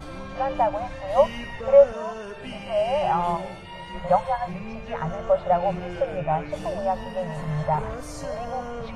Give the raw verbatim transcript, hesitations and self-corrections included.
한다고 했고요. 그래도 이게 어, 영향을 미치지 않을 것이라고 믿습니다. 식품의약기관입니다. 그리고